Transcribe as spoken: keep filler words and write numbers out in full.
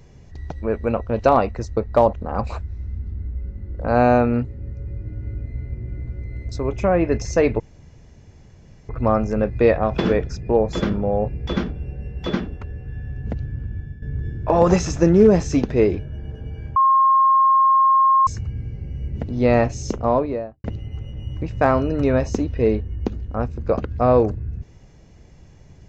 we're, we're not going to die because we're God now. um, so we'll try the disable commands in a bit after we explore some more. Oh, this is the new S C P. Yes, oh yeah. We found the new S C P. I forgot. Oh.